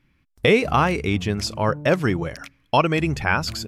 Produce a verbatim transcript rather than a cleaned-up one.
A I agents are everywhere, automating tasks